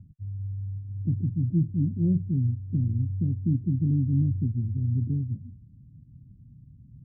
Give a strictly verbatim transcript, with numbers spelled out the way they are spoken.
But the tradition also says that we can believe the messages of the desert.